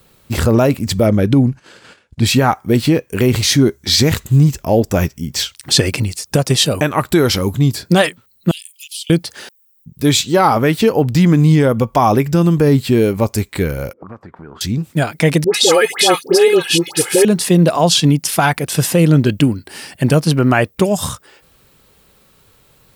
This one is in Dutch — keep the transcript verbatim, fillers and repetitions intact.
die gelijk iets bij mij doen. Dus ja, weet je, regisseur zegt niet altijd iets. Zeker niet, dat is zo. En acteurs ook niet. Nee, nee, absoluut. Dus ja, weet je, op die manier bepaal ik dan een beetje wat ik, uh, wat ik wil zien. Ja, kijk, het is zo, ik zou trailers niet vervelend vinden als ze niet vaak het vervelende doen. En dat is bij mij toch